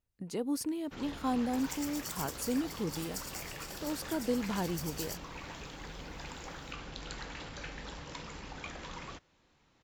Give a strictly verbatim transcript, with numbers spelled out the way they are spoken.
جب اس نے اپنے خاندان کو ایک حادثے میں کھو دیا تو اس کا دل بھاری ہو گیا۔